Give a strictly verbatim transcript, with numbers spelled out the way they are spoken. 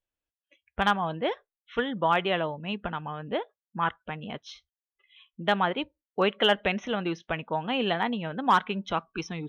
இப்போ நம்ம வந்து ஃபுல் பாடி அளவுமே இப்போ நம்ம வந்து மார்க் பண்ணியாச்சு. இந்த மாதிரி ஒயிட் கலர் பென்சில் வந்து யூஸ் பண்ணிக்கோங்க, இல்லைனா நீங்கள் வந்து மார்க்கிங் சாக் பீஸும் யூஸ்